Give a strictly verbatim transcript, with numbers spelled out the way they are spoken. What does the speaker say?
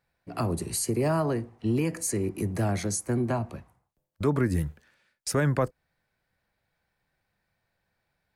аудиосериалы, лекции и даже стендапы. Добрый день. С вами под...